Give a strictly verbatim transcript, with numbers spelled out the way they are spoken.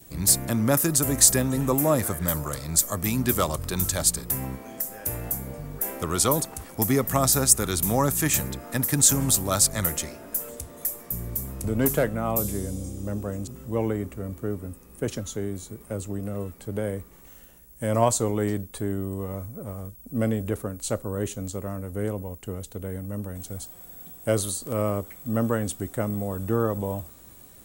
and methods of extending the life of membranes are being developed and tested. The result will be a process that is more efficient and consumes less energy. The new technology in membranes will lead to improved efficiencies, as we know today, and also lead to uh, uh, many different separations that aren't available to us today in membranes. As, as uh, membranes become more durable